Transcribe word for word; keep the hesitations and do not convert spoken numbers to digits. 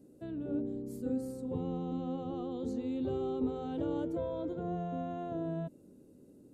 Ce soir, j'ai l'âme à la tendresse.